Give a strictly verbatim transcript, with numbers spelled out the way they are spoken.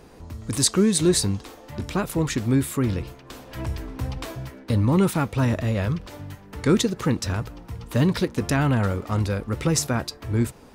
With the screws loosened, the platform should move freely. In Monofab Player A M, go to the Print tab, then click the down arrow under Replace V A T, Move.